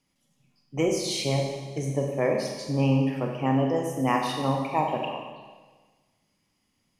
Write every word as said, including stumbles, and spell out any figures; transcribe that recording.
This ship is the first named for Canada's national capital.